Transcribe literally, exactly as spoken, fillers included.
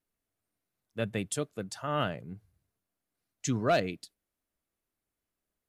that they took the time to write